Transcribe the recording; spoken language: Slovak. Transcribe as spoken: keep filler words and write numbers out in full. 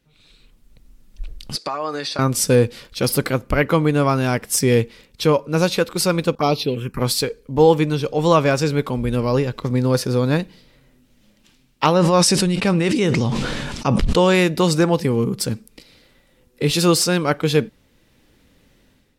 spálené šance, častokrát prekombinované akcie, čo na začiatku sa mi to páčilo, že proste bolo vidno, že oveľa viacej sme kombinovali ako v minulej sezóne, ale vlastne to nikam neviedlo a to je dosť demotivujúce. Ešte sa dostanem akože